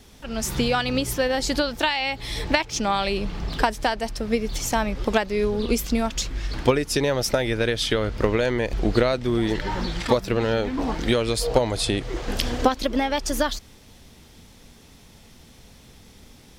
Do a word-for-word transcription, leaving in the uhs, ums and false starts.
Oni misle da će to da traje večno, ali kad tad, eto, vidite sami, pogledaju u istini oči. Policija nema snage da reši ove probleme u gradu i potrebno je još dosta pomoći. Potrebna je veća zaštita.